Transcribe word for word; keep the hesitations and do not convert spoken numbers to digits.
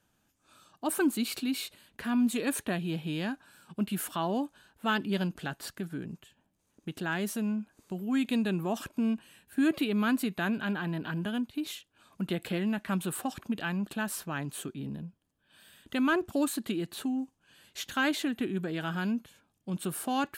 Offensichtlich kamen sie öfter hierher, und die Frau war an ihren Platz gewöhnt. Mit leisen, beruhigenden Worten führte ihr Mann sie dann an einen anderen Tisch, und der Kellner kam sofort mit einem Glas Wein zu ihnen. Der Mann prostete ihr zu, streichelte über ihre Hand, und sofort